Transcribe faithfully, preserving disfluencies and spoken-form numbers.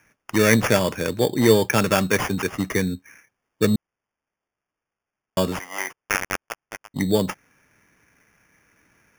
your own childhood, what were your kind of ambitions, if you can remember you want?